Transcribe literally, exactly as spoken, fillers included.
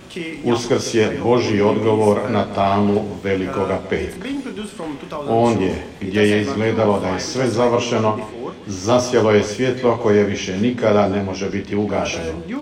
Uskrs je Božji odgovor na tamu Velikoga petka. On je, gdje je izgledalo da je sve završeno, zasjelo je svjetlo koje više nikada ne može biti ugašeno.